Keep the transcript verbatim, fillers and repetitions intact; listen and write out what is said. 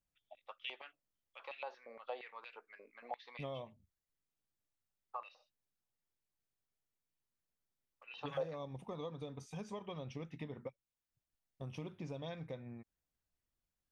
تقريبا، فكان لازم نغير مدرب من من موسمين. اه خلاص، ولا شو دي رايك؟ حقيقه المفروض كان يتغير من زمان، بس تحس برضه ان انشيلوتي كبر بقى. انشيلوتي زمان كان